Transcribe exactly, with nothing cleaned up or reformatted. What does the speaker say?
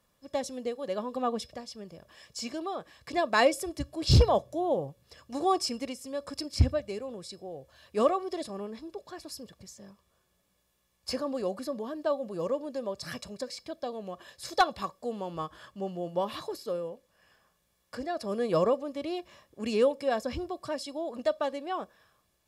싶다 하시면 되고 내가 헌금하고 싶다 하시면 돼요. 지금은 그냥 말씀 듣고 힘 얻고 무거운 짐들이 있으면 그 좀 제발 내려놓으시고 여러분들의 전원은 행복하셨으면 좋겠어요. 제가 뭐 여기서 뭐 한다고 뭐 여러분들 뭐 잘 정착시켰다고 뭐 수당 받고 뭐 막 뭐 뭐 뭐 하겠어요. 그냥 저는 여러분들이 우리 예원교회 와서 행복하시고 응답 받으면